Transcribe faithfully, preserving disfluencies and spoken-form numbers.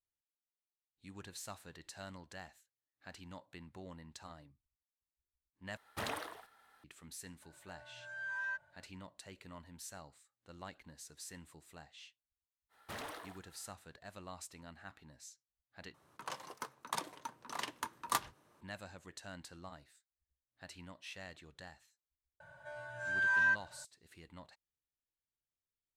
You would have suffered eternal death had he not been born in time. Never from sinful flesh, had he not taken on himself the likeness of sinful flesh. You would have suffered everlasting unhappiness had it never have returned to life had he not shared your death. You would have been lost if he had not